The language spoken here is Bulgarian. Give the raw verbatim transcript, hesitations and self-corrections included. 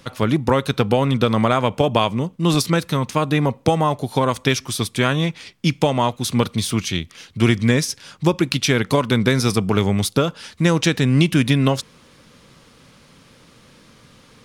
очаквали бройката болни да намалява по-бавно, но за сметка на това да има по-малко хора в тежко състояние и по-малко смъртни случаи. Дори днес, въпреки че е рекорден ден за заболеваемостта, не е отчетен нито един нов